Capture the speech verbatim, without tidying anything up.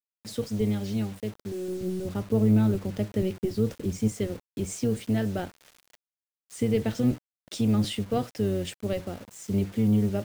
source d'énergie, en fait, le, le rapport humain, le contact avec les autres. Et si, c'est, et si au final, bah, c'est des personnes qui m'insupportent, euh, je pourrais pas. Ce n'est plus nul va,